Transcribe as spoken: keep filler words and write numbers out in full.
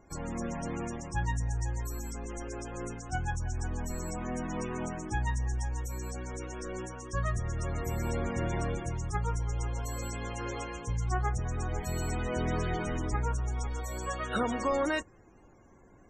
I'm gonna